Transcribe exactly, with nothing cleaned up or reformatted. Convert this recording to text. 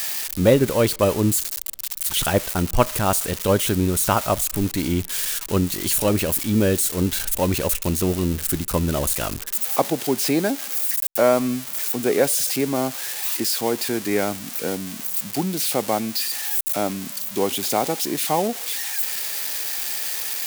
Meldet euch bei uns. Schreibt an podcast at deutsche Startups punkt de und ich freue mich auf E-Mails und freue mich auf Sponsoren für die kommenden Ausgaben. Apropos Zähne, ähm, unser erstes Thema ist heute der ähm, Bundesverband ähm, Deutsche Startups e V